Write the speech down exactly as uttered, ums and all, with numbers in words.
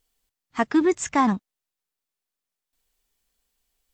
博物館。